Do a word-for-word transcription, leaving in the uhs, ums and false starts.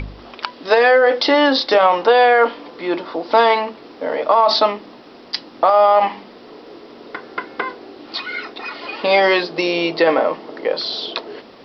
There it is down there. Beautiful thing. Very awesome. Um, here is the demo, I guess.